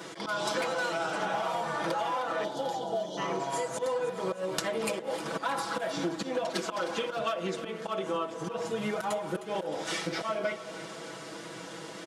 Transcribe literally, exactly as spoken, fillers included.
Ask questions, do not decide. Do not let his big bodyguard rustle you out the door to try to make